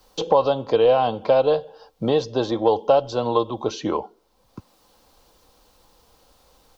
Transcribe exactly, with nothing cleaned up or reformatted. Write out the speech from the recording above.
es poden crear encara més desigualtats en l'educació.